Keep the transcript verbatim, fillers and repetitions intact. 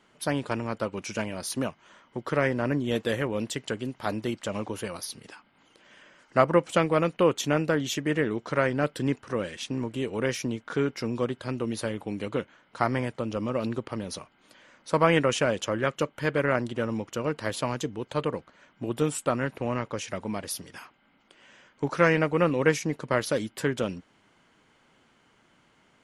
협상이 가능하다고 주장해왔으며 우크라이나는 이에 대해 원칙적인 반대 입장을 고수해왔습니다. 라브로프 장관은 또 지난달 이십일일 우크라이나 드니프로의 신무기 오레슈니크 중거리 탄도미사일 공격을 감행했던 점을 언급하면서 서방이 러시아의 전략적 패배를 안기려는 목적을 달성하지 못하도록 모든 수단을 동원할 것이라고 말했습니다. 우크라이나군은 오레슈니크 발사 이틀 전